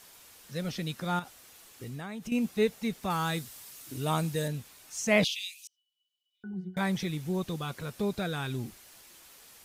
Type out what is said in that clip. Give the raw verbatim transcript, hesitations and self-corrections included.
זה מה שנקרא ב-nineteen fifty-five London Sessions. המוזיקאים שליוו אותו בהקלטות הללו